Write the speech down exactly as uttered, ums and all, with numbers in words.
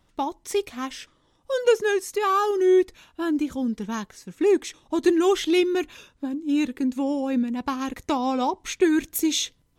Batzig hast. Und es nützt dir auch nichts, wenn dich unterwegs verflügst. Oder noch schlimmer, wenn irgendwo in einem Bergtal abstürzt.